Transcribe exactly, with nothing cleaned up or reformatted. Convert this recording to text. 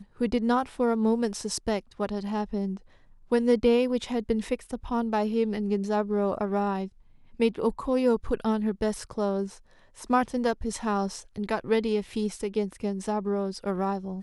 who did not for a moment suspect what had happened, when the day which had been fixed upon by him and Genzaburô arrived, made O Koyo put on her best clothes, smartened up his house, and got ready a feast against Genzaburô's arrival.